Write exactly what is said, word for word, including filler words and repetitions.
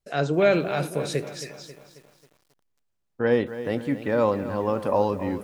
as well as for citizens. Great. Thank you, Gil, and hello to all of you